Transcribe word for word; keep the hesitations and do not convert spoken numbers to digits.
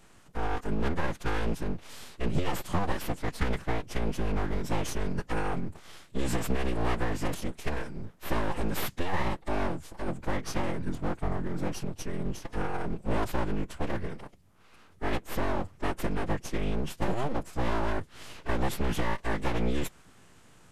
uh, a number of times, and, and he has told us if you're trying to create change in an organization, um, use as many levers as you can. So in the spirit of, of Greg Shea and his work on organizational change, um, we also have a new Twitter handle. Right, so that's another change that hopefully our, our listeners are, are getting used to.